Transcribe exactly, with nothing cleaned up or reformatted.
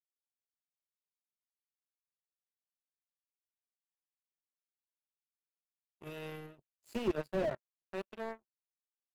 Eh, sí, o sea, Petro